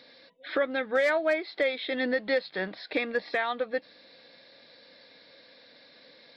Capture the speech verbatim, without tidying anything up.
From the railway station in the distance came the sound of the